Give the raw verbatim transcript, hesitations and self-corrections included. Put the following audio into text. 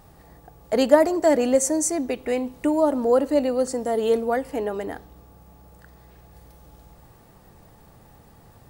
regarding the relationship between two or more variables in the real world phenomena.